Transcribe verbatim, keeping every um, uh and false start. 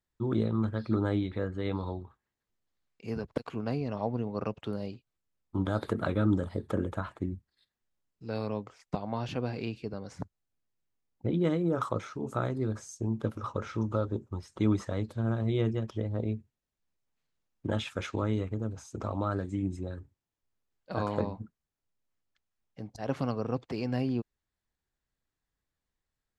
دوق يا اما تاكله ني كده زي ما هو. ايه ده بتاكله ني؟ انا عمري ما جربته ني. ده بتبقى جامدة الحتة اللي تحت دي. لا يا راجل، طعمها شبه ايه كده مثلا؟ هي هي خرشوف عادي، بس انت في الخرشوف بقى بيبقى مستوي ساعتها، لا هي دي هتلاقيها ايه، ناشفة شوية كده، بس طعمها لذيذ يعني. هتحب. اه. انت عارف انا جربت ايه ني؟